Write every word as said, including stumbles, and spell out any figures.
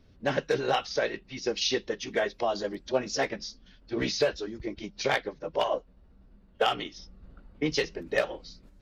not the lopsided piece of shit that you guys pause every twenty seconds to reset so you can keep track of the ball. Dummies. Pinches pendejos.